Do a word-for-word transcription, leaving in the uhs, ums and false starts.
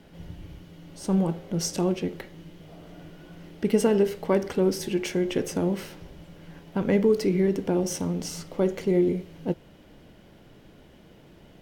somewhat nostalgic. Because I live quite close to the church itself, I'm able to hear the bell sounds quite clearly.